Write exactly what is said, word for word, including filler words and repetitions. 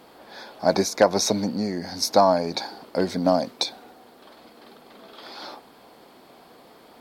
I discover something new has died overnight.